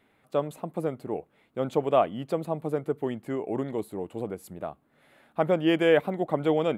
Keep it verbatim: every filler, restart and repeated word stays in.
점 삼 퍼센트로 연초보다 이 점 삼 퍼센트포인트 오른 것으로 조사됐습니다. 한편 이에 대해 한국감정원은